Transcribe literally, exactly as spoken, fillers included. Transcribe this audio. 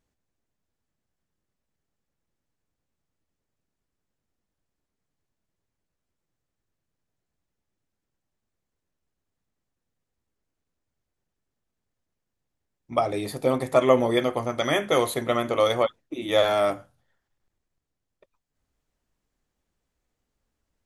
Vale, ¿y eso tengo que estarlo moviendo constantemente o simplemente lo dejo ahí y ya?